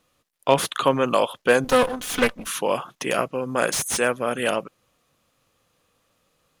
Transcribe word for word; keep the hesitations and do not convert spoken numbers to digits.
Oft kommen auch Bänder und Flecken vor, die aber meist sehr variabel.